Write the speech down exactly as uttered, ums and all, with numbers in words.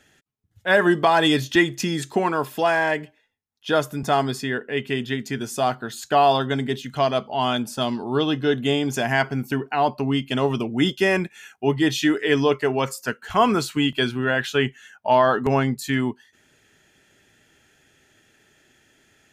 Hey everybody, it's J T's Corner Flag. Justin Thomas here, aka J T the Soccer Scholar. Going to get you caught up on some really good games that happened throughout the week and over the weekend. We'll get you a look at what's to come this week, as we actually are going to